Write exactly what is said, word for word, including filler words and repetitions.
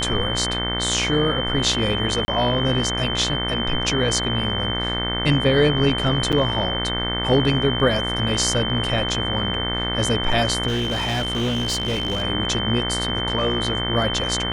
tourist, sure appreciators of all that is ancient and picturesque in England, invariably come to a halt, holding their breath in a sudden catch of wonder as they pass through the half-ruinous gateway which admits to the close of Wrychester.